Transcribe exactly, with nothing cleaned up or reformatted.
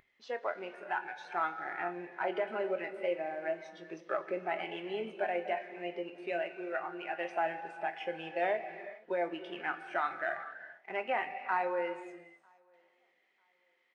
what makes it that much stronger. And I definitely wouldn't say the relationship is broken by any means, but I definitely didn't feel like we were on the other side of the spectrum either, where we came out stronger. And again, I was